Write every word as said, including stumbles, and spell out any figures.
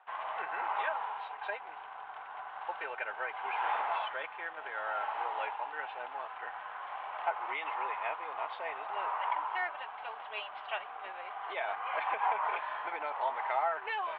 Mm-hmm, yeah, it's exciting. Hopefully we'll get a very close range strike here, maybe, or a real light thunder as I'm after. That rain's really heavy on that side, isn't it? A conservative close range strike, maybe. Yeah. Maybe not on the car. No.